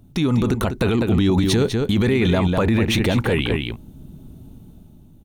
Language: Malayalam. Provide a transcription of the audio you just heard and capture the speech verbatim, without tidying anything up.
ൊൻപത് കട്ടകൾ ഉപയോഗിച്ച് ഇവരെയെല്ലാം പരിരക്ഷിക്കാൻ കഴിയും.